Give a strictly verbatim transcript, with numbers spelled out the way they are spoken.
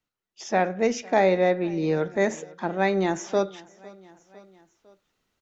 Sardexka erabili ordez arraina zotz